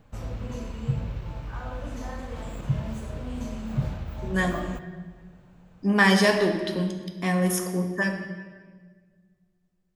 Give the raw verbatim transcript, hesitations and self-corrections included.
Não, mais de adulto. Ela escuta.